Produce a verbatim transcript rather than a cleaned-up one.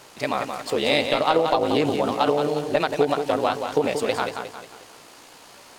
ထဲမှာဆိုရင်ကျွန်တော်အားလုံးပါဝင်ရေးမှုပေါ့နော်အားလုံးလက်မှတ်ထိုးမှကျွန်တော်တို့ကထိုးမယ်ဆိုတဲ့ဟာ